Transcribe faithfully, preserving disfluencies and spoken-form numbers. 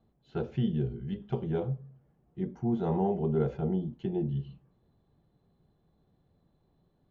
Sa fille, Victoria, épouse un membre de la famille Kennedy.